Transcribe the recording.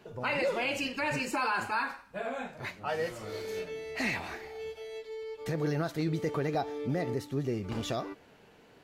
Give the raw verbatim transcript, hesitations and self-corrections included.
Haideți, băieți, intrați în sala asta. Haideți. Treburile noastre, iubite colega, merg destul de binișor?